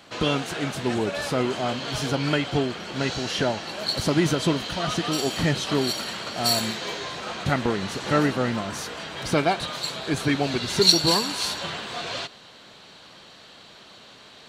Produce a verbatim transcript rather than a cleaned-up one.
burnt into the wood. So um, this is a maple maple shell. So these are sort of classical orchestral um, tambourines. Very, very nice. So that is the one with the cymbal bronze.